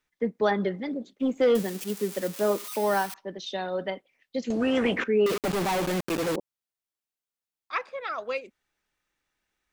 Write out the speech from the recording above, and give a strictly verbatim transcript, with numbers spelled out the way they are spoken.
this blend of vintage pieces and pieces that are built for us for the show that just really create such a vibrancy to the world. I cannot wait